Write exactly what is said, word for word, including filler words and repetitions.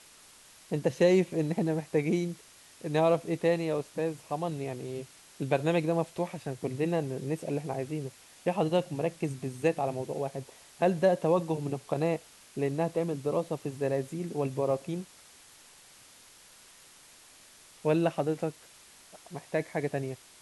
انت شايف ان احنا محتاجين نعرف ايه تاني يا استاذ حمن؟ يعني البرنامج ده مفتوح عشان كلنا ن- نسأل اللي احنا عايزينه. ليه حضرتك مركز بالذات على موضوع واحد؟ هل ده توجه من القناة لانها تعمل دراسة في الزلازل والبراكين، ولا حضرتك محتاج حاجة تانية؟